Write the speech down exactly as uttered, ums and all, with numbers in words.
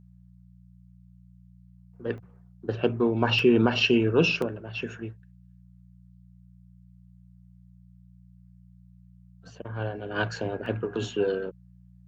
بت- بتحبه محشي محشي رش ولا محشي فريك؟ الصراحة أنا العكس، أنا بحب الرز